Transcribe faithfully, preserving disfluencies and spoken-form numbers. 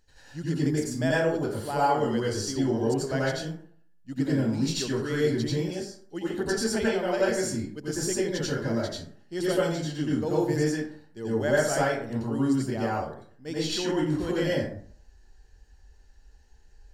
You can, you can mix metal with the flower and wear the Steel Rose collection. You can, you can unleash your creative genius, or you can participate in our legacy with the Signature collection. Here's what I need you to do. Go visit their website and peruse the gallery. Make sure you put in